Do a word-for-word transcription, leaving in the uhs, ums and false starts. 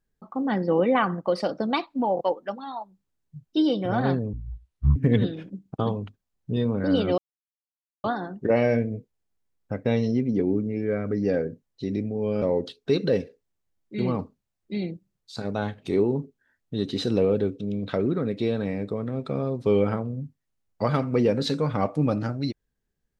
Có mà dối lòng, cậu sợ tôi mách bồ cậu đúng không? Chứ gì nữa hả? Không. Ừ. Không, nhưng Cái gì mà nữa hả? ra thật ra như ví dụ như à, bây giờ chị đi mua đồ trực tiếp đi, đúng Ừ. không? Ừ. Sao ta, kiểu bây giờ chị sẽ lựa được thử đồ này kia nè, coi nó có vừa không. Ủa không, bây giờ nó sẽ có hợp với mình không, ví dụ